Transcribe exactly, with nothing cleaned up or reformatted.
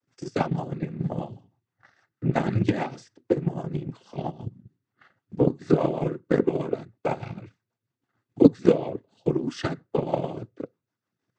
زمان ما ننگ است بمانیم خام. بگذار ببارد برف، بگذار خروشد باد،